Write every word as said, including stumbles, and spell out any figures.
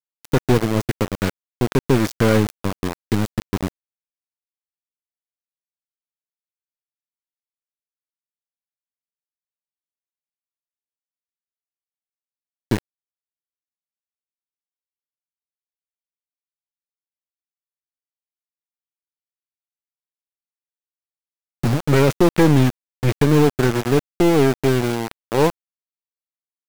además de caminar, ¿por qué te distraes cuando tienes tiempo libre? Sí. Verás que mi, mi género predilecto es el rock,